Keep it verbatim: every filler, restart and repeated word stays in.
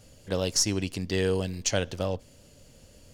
to like see what he can do and try to develop